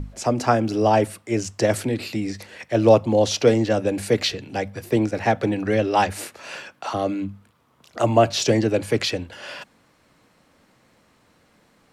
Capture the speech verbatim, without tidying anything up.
Sometimes life is definitely a lot more stranger than fiction. Like the things that happen in real life um, are much stranger than fiction.